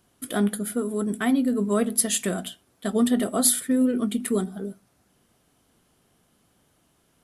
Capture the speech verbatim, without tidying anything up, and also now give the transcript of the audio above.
Luftangriffe wurden einige Gebäude zerstört, darunter der Ostflügel und die Turnhalle.